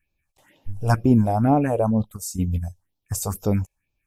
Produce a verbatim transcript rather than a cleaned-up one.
La pinna anale era molto simile e sostanzialmente